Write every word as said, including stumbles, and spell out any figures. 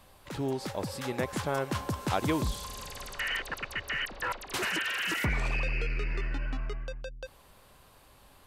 tools. I'll see you next time. Adios.